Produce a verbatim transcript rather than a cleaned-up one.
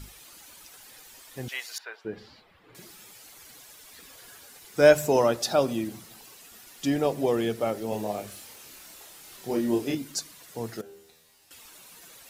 And Jesus says this, "Therefore I tell you, do not worry about your life, what you will eat or drink,